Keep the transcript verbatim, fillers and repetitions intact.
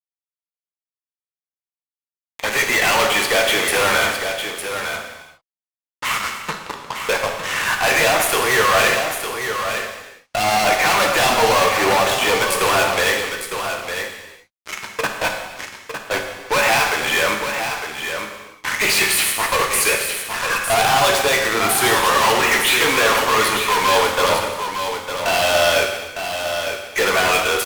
I think the allergies got you into internet. Got you into internet. So, I think I'm still here, right? I'm still here, right? Uh, comment down below if you lost Jim and still have me. And still have me. Like, what happened, Jim? What happened, Jim? He's just frozen. Uh, Alex, thank you for the super. I'll leave Jim there frozen for a moment, though. Uh, uh, get him out of this.